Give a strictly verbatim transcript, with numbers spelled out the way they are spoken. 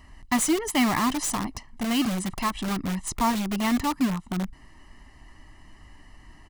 As soon as they were out of sight, the ladies of Captain Wentworth's party began talking of them.